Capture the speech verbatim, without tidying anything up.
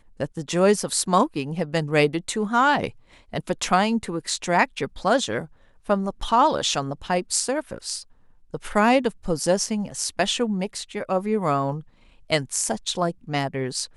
that the joys of smoking have been rated too high, and for trying to extract your pleasure from the polish on the pipe's surface, the pride of possessing a special mixture of your own, and such like matters